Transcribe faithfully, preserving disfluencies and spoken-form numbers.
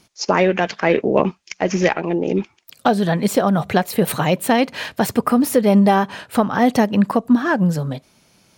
zwei oder drei Uhr. Also sehr angenehm. Also dann ist ja auch noch Platz für Freizeit. Was bekommst du denn da vom Alltag in Kopenhagen so mit?